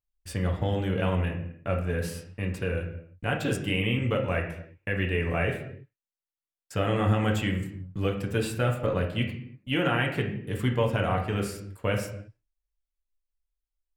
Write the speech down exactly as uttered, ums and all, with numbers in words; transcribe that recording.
a whole new element of this into not just gaming, but like everyday life. So I don't know how much you've looked at this stuff, but like you, you and I could, if we both had Oculus Quest